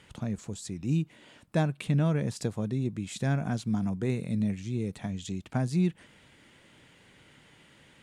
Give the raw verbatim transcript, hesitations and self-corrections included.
نفت‌های فسیلی در کنار استفاده بیشتر از منابع انرژی تجدیدپذیر